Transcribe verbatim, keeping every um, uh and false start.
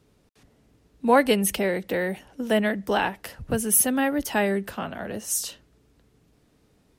Morgan's character, Leonard Black, was a semi-retired con artist.